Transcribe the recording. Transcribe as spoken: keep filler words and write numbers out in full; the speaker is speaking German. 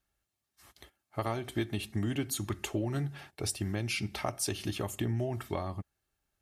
Harald wird nicht müde zu betonen, dass die Menschen tatsächlich auf dem Mond waren.